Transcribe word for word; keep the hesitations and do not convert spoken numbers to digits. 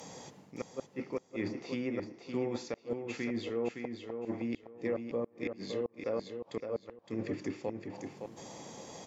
Number sequence is T two seven three zero V zero zero two five four.